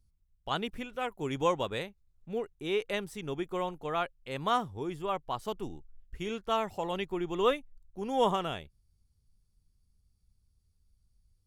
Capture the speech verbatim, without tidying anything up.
পানী ফিল্টাৰ কৰিবৰ বাবে মোৰ এ এম চি নৱীকৰণ কৰাৰ এমাহ হৈ যোৱাৰ পাছতো ফিল্টাৰ সলনি কৰিবলৈ কোনো অহা নাই।